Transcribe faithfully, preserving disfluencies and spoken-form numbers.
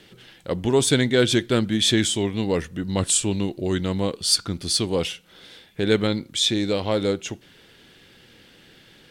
Ya Brose'nin gerçekten bir şey sorunu var. Bir maç sonu oynama sıkıntısı var. Hele ben şeyde hala çok